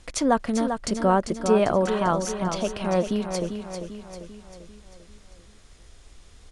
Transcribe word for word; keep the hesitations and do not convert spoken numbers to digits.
to luck enough to guard the dear old house and take care of you two.